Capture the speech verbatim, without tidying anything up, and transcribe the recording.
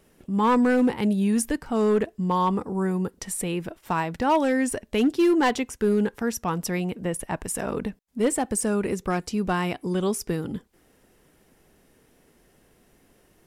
Momroom and use the code MOMROOM to save five dollars. Thank you, Magic Spoon, for sponsoring this episode. This episode is brought to you by Little Spoon.